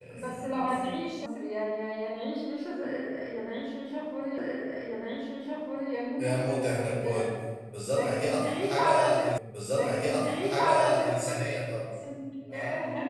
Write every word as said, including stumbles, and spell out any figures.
بس لو هتعيش مصر يعني يعني عيش عيشة زي- يعني عيش عيشة فل يعني عيش عيشة فل يا فيها موت. متعة الكل. بالظبط، ما هي دي لكن اكتر تعيش على حاجة إن- بالظبط، ما هي دي لكن اكتر تعيش على حاجة إنسانية طبعا. سن اه.